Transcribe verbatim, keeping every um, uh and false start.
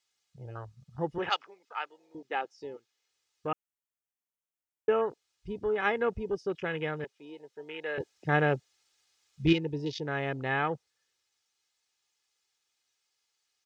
You know, hopefully I'll I will moved out soon. But still, people, I know people still trying to get on their feet, and for me to kind of be in the position I am now,